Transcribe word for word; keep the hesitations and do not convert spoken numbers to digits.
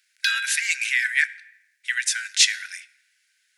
"Not a thing, Harriet," he returned cheerily.